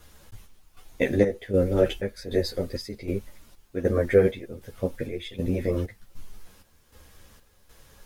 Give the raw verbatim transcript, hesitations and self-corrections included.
It led to a large exodus of the city, with the majority of the population leaving.